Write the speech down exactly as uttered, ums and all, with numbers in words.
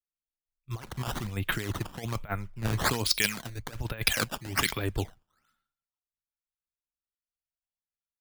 Mike Mattingly created former band Nelly Thorskin and the Deviled Egghead music label.